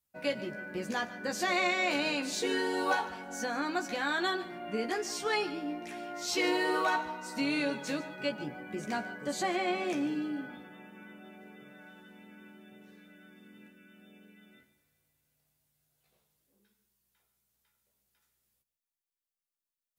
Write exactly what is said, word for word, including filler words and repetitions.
Good is not the same. Shoe up, summer's gone on, didn't swing. Shoe up, still took a dip is not the same.